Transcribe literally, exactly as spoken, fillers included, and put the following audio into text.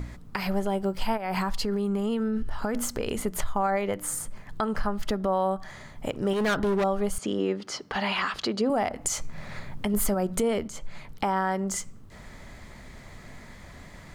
I was like, okay, I have to rename Heartspace. It's hard. It's uncomfortable. It may not be well received, but I have to do it. And so I did. And